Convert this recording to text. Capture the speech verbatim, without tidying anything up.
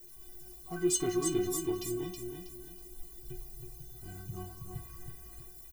Are those guys really watching me? I don't know.